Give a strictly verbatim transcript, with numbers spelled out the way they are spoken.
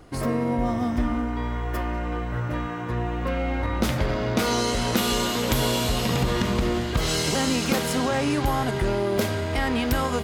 When you get to where you wanna go, and you know the